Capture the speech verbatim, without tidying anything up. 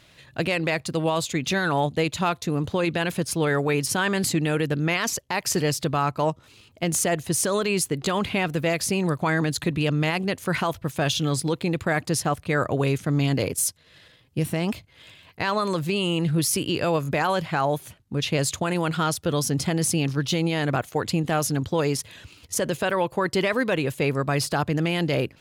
Again, back to the Wall Street Journal, they talked to employee benefits lawyer Wade Simons, who noted the mass exodus debacle and said facilities that don't have the vaccine requirements could be a magnet for health professionals looking to practice healthcare away from mandates. You think? Alan Levine, who's C E O of Ballot Health, which has twenty-one hospitals in Tennessee and Virginia and about fourteen thousand employees, said the federal court did everybody a favor by stopping the mandate.